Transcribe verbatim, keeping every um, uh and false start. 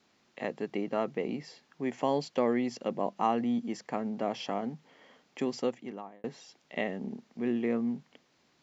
at the database we found stories about Ali Iskandar Shah Joseph Elias and William